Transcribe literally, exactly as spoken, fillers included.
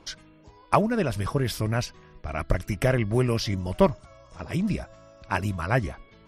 a una de las mejores zonas para practicar el vuelo sin motor, a la India, al Himalaya.